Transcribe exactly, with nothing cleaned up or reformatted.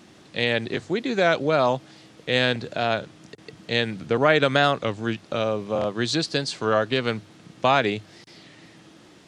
And if we do that well, and uh, and the right amount of re of uh, resistance for our given body,